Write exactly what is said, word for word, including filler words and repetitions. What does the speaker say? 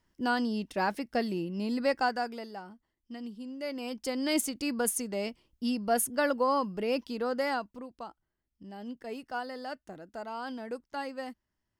ನಾನ್ ಈ ಟ್ರಾಫಿಕ್ಕಲ್ಲಿ ನಿಲ್ಬೇಕಾದಾಗ್ಲೆಲ್ಲ ನನ್ ಹಿಂದೆನೇ ಚೆನ್ನೈ ಸಿಟಿ ಬಸ್ ಇದೆ. ಈ ಬಸ್‌ಗಳ್ಗೋ ಬ್ರೇಕ್ ಇರೋದೇ ಅಪ್ರೂಪ. ನನ್ ಕೈ ಕಾಲೆಲ್ಲ ತರತರ ನಡುಗ್ತಾ ಇವೆ.